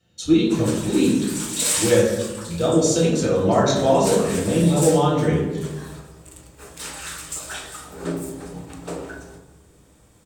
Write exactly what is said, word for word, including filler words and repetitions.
Suite complete with double sinks and a large closet and a main level laundry.